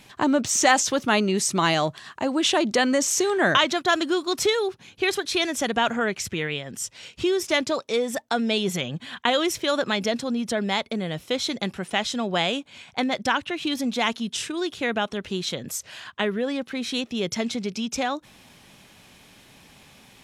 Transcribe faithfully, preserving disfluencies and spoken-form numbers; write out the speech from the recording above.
I'm obsessed with my new smile. I wish I'd done this sooner. I jumped onto Google, too. Here's what Shannon said about her experience. Hughes Dental is amazing. I always feel that my dental needs are met in an efficient and professional way, and that Doctor Hughes and Jackie truly care about their patients. I really appreciate the attention to detail